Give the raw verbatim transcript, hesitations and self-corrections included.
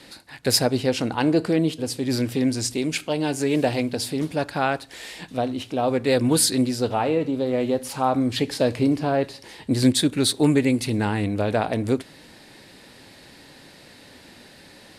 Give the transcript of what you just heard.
Das habe ich ja schon angekündigt, dass wir diesen Film Systemsprenger sehen. Da hängt das Filmplakat, weil ich glaube, der muss in diese Reihe, die wir ja jetzt haben, Schicksal, Kindheit, in diesen Zyklus unbedingt hinein, weil da ein wirklich